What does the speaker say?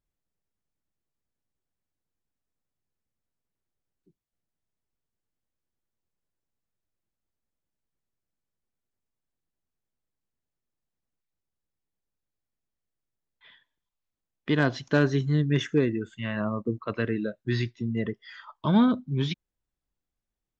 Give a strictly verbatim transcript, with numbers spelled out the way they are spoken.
Birazcık daha zihnini meşgul ediyorsun yani anladığım kadarıyla müzik dinleyerek. Ama müzik